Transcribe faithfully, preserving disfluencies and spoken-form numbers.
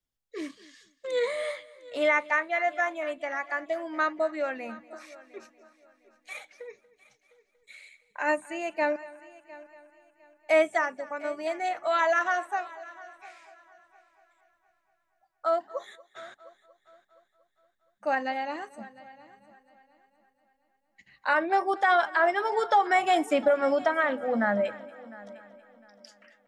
Y la cambia de español y te la canta en un mambo violento. Así es que... Exacto, cuando viene o a la Hassan o... ¿Cuál la de la Hassan? A mí me gusta, a mí no me gusta Omega en sí, pero me gustan algunas de ellas.